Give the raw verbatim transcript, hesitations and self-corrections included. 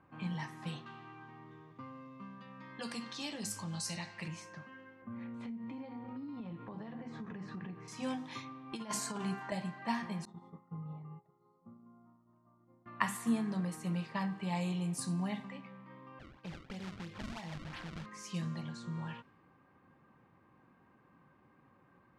en la fe. Lo que quiero es conocer a Cristo, sentir en mí el poder de su resurrección y la solidaridad en sus sufrimientos. Haciéndome semejante a Él en su muerte, espero llegar a la resurrección de los muertos.